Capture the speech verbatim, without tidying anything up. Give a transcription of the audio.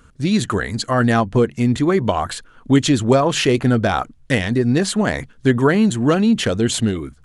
These grains are now put into a box which is well shaken about, and in this way, the grains run each other smooth.